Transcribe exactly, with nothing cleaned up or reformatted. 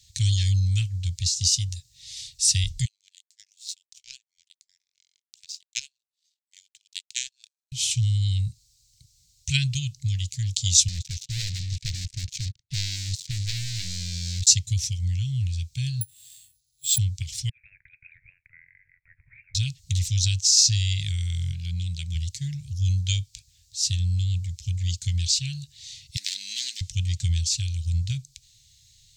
quand il y a une marque de pesticides, c'est une molécule centrale, une molécule principale, mais autour desquelles sont plein d'autres molécules qui sont associées à des différentes fonctions. Et souvent, euh, ces coformulants, on les appelle, sont parfois glyphosate, c'est euh, le nom de la molécule, Roundup, c'est le nom du produit commercial, et dans le nom du produit commercial Roundup,